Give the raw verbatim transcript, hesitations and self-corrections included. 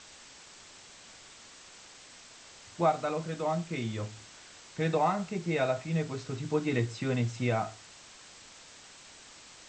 Guarda, lo credo anche io. Credo anche che alla fine questo tipo di elezione sia